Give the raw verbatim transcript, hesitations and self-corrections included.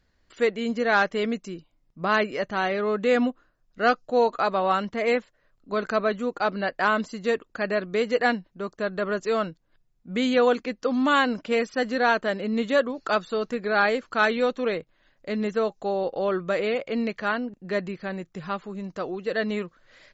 fedhiin jiraatee miti baay'ataa yeroo deemu rakkoo qaba waan ta'eef wal kabajuu qabna dhaamsi jedhu ka darbee jedhan Dooktar Dabratsiyoon. Biyya walqixxummaan keessa jiraatan inni jedhu qabsoo Tigraayiif kaayyoo ture inni tokko ol ba'ee inni kaan gadi kan itti hafu hin ta'uu jedhaniiru.